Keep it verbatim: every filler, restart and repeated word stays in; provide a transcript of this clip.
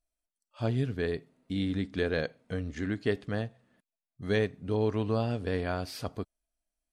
hayır ve iyiliklere öncülük etme ve doğruluğa veya sapık